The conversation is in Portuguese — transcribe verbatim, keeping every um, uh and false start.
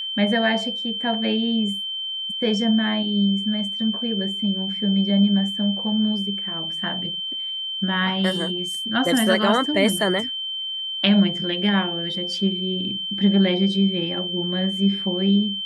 Mas eu acho que talvez seja mais, mais tranquilo, assim, um filme de animação com musical, sabe? Aham. Mas, nossa, Deve mas ser eu legal uma gosto peça, muito. né? É muito legal. Eu já tive o privilégio de ver algumas e foi